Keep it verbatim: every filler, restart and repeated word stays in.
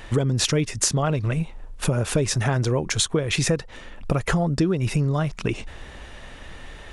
remonstrated smilingly, for her face and hands are ultra square. She said, "But I can't do anything lightly."